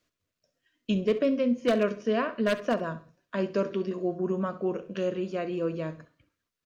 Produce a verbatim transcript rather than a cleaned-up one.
Independentzia lortzea latza da, aitortu digu burumakur gerrillari ohiak.